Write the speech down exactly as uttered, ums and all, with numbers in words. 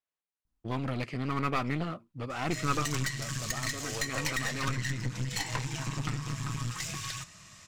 مغامرة، لكن انا وانا بعملها ببقى عارف ان انا بعمل ببقى بعمل هو حاجة هندم عليها وانا فيها.